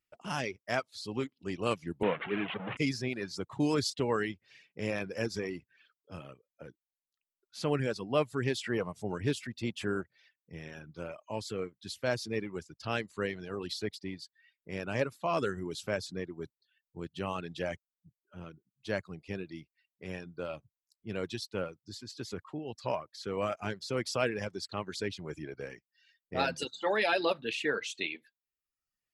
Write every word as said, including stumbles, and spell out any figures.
I absolutely love your book. It is amazing. It's the coolest story. And as a, uh, a someone who has a love for history, I'm a former history teacher, and uh, also just fascinated with the time frame in the early sixties. And I had a father who was fascinated with with John and Jack, uh, Jacqueline Kennedy. And uh, you know, just uh, this is just a cool talk. So I, I'm so excited to have this conversation with you today. And, uh, it's a story I love to share, Steve.